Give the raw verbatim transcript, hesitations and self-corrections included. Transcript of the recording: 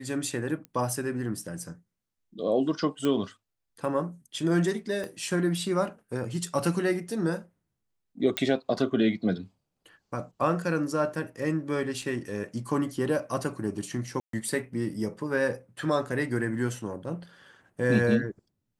Yapabileceğimiz şeyleri bahsedebilirim istersen. Olur, çok güzel olur. Tamam. Şimdi öncelikle şöyle bir şey var. Ee, hiç Atakule'ye gittin mi? Yok, hiç At- Atakule'ye gitmedim. Bak Ankara'nın zaten en böyle şey e, ikonik yeri Atakule'dir. Çünkü çok yüksek bir yapı ve tüm Ankara'yı görebiliyorsun oradan. Hı Ee, hı.